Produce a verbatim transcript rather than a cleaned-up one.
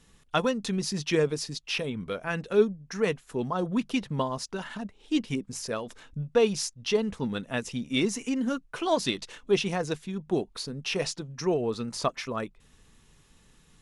I went to Missus Jervis's chamber, and, oh dreadful, my wicked master had hid himself, base gentleman as he is, in her closet, where she has a few books and chest of drawers and such like.